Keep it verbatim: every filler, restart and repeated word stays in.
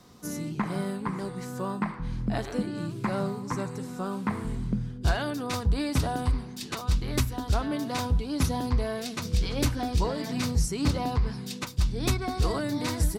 See him, no before me. After he goes, after phone. I don't know design. No design. Coming down, design that. Boy, do you see that? Doing this.